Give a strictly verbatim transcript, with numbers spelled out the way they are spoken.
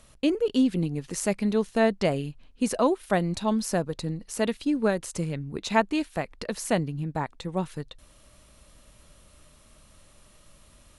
In the evening of the second or third day, his old friend Tom Surbiton said a few words to him which had the effect of sending him back to Rufford.